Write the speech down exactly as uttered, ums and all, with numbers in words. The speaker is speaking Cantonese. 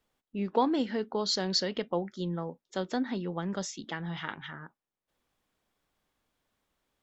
如果未去過上水嘅寶劍路就真係要搵個時間去行下